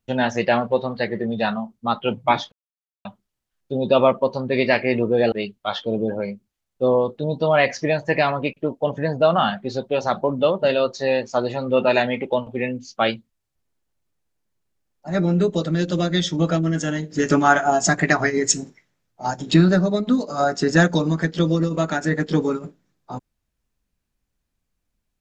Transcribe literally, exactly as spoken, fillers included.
শুনে আছে এটা আমার প্রথম চাকরি, তুমি জানো, মাত্র পাশ। তুমি তো আবার প্রথম থেকে চাকরি ঢুকে গেলে পাশ করে বের হয়ে। তো তুমি তোমার এক্সপিরিয়েন্স থেকে আমাকে একটু কনফিডেন্স দাও না, কিছু একটু সাপোর্ট দাও, তাহলে হচ্ছে সাজেশন দাও, তাহলে আমি একটু কনফিডেন্স পাই। আরে বন্ধু, প্রথমে তো তোমাকে শুভকামনা জানাই যে তোমার আহ, চাকরিটা হয়ে গেছে। আর দ্বিতীয়ত দেখো বন্ধু, আহ, যে যার কর্মক্ষেত্র বলো বা কাজের ক্ষেত্র বলো,